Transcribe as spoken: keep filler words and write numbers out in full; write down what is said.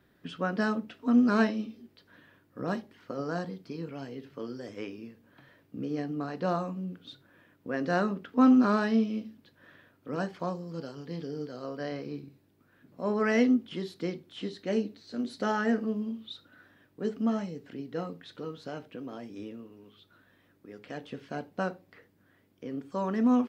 Just went out one night, right-ful-ladity, right-ful-lay. Me and my dogs went out one night, right-ful-da-diddle-da-day. Over hedges, ditches, gates and stiles, with my three dogs close after my heels. We'll catch a fat buck in Thorney Moor